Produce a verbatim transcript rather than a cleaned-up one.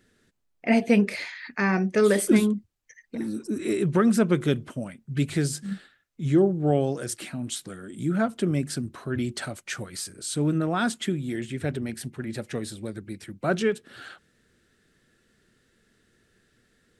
And I think um, the listening. It brings up a good point, because mm-hmm. your role as counselor, you have to make some pretty tough choices. So in the last two years, you've had to make some pretty tough choices, whether it be through budget